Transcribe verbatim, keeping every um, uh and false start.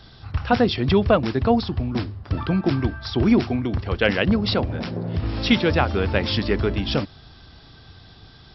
它在全球范围的高速公路、普通公路、所有公路挑战燃油效能，汽车价格在世界各地上。